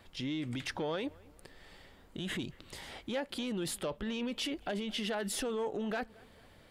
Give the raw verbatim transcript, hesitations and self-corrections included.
de Bitcoin. Enfim. E aqui no Stop Limit a gente já adicionou um gatilho.